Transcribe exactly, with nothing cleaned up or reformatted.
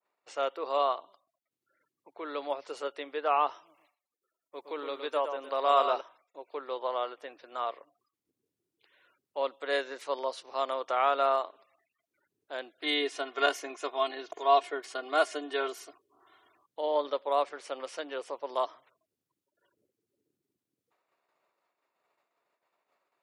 محدثاتها وكل محدثة بدعة وكل بدعة ضلالة وكل ضلالة في النار. All praises for Allah subhanahu wa ta'ala, and peace and blessings upon his prophets and messengers, all the prophets and messengers of Allah.